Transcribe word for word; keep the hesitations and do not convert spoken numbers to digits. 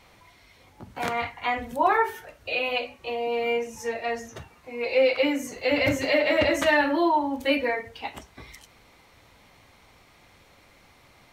uh, and Worf is is is is is a little bigger cat.